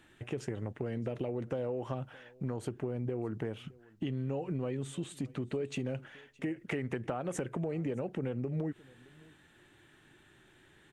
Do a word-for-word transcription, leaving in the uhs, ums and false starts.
que hacer, no pueden dar la vuelta de hoja, no se pueden devolver. Y no, no hay un sustituto de China que, que intentaban hacer como India, ¿no? Poniendo muy...